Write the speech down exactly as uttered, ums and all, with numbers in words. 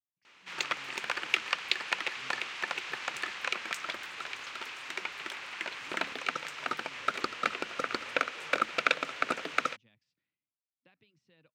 That being said,